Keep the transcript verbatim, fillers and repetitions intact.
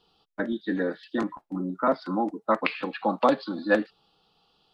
Водители схем коммуникации могут так вот щелчком пальцев взять